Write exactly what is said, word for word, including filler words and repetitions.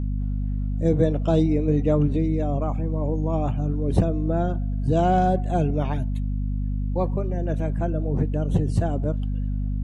ابن قيم الجوزية رحمه الله المسمى زاد المعاد. وكنا نتكلم في الدرس السابق